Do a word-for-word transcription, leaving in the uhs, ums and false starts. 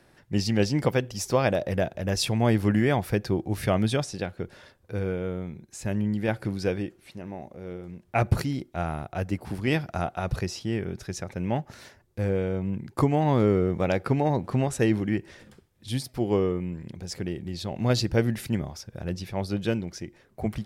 Mais j'imagine qu'en fait, l'histoire, elle a, elle a, elle a sûrement évolué en fait, au, au fur et à mesure. C'est-à-dire que euh, c'est un univers que vous avez finalement euh, appris à, à découvrir, à, à apprécier euh, très certainement. Euh, comment, euh, voilà, comment, comment ça a évolué ? Juste pour... Euh, parce que les, les gens... Moi, je n'ai pas vu le film, alors, à la différence de John, donc c'est compliqué